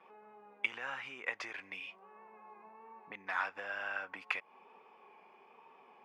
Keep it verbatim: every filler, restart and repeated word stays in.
إلهي أجرني من عذابك.